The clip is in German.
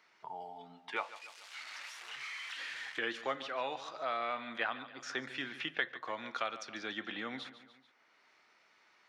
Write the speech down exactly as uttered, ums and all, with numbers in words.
Und ja. Ja, ich freue mich auch. Ähm, wir haben extrem viel Feedback bekommen, gerade zu dieser Jubiläums-